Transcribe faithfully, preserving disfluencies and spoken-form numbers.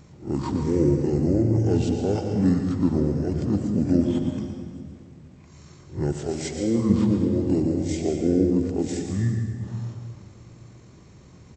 شما الان از عقل کرامت خدا شدید. نفسهای شما در آن سوار تسبیح